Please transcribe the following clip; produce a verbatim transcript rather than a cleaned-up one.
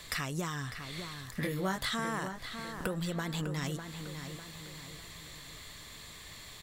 ขายยาหรือว่าถ้าโรงพยาบาลแห่งไหน